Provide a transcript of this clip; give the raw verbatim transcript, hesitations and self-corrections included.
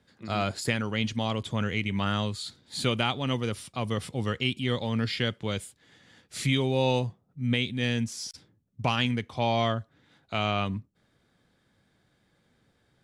mm-hmm. uh, standard range model, two hundred eighty miles. So that one over the over over eight year ownership with fuel, maintenance, buying the car, um,